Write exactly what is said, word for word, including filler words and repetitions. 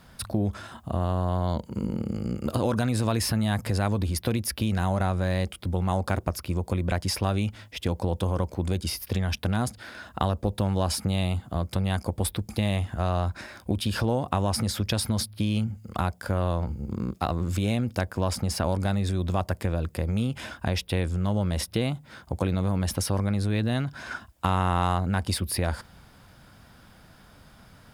Organizovali sa nejaké závody historicky na Orave, tu bol Malokarpatský v okolí Bratislavy, ešte okolo toho roku dvetisíctrinásť štrnásť, ale potom vlastne to nejako postupne utichlo a vlastne v súčasnosti, ak viem, tak vlastne sa organizujú dva také veľké. My a ešte v Novom Meste, okolí Nového Mesta sa organizuje jeden a na Kysuciach.